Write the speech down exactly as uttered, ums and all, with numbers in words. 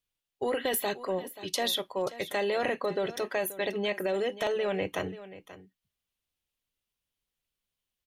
Ur gezako, itsasoko eta lehorreko dortoka ezberdinak daude talde honetan.